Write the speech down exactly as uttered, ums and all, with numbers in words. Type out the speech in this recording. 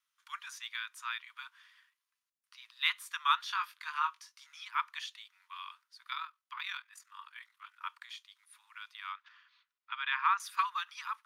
Bundesliga-Zeit über die letzte Mannschaft gehabt, die nie abgestiegen war. Sogar Bayern ist mal irgendwann abgestiegen vor hundert Jahren. Aber der H S V war nie abgestiegen.